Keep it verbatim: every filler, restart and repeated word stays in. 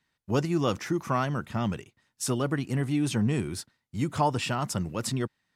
Whether you love true crime or comedy, celebrity interviews or news, you call the shots on what's in your